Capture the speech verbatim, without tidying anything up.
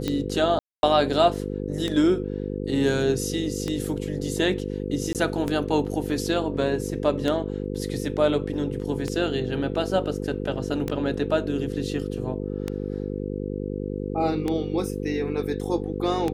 dis tiens, paragraphe, lis-le, et euh, si, si il faut que tu le dissèques, et si ça convient pas au professeur, ben c'est pas bien, parce que c'est pas l'opinion du professeur, et j'aimais pas ça, parce que ça, te, ça nous permettait pas de réfléchir, tu vois. Ah non, moi c'était, on avait trois bouquins.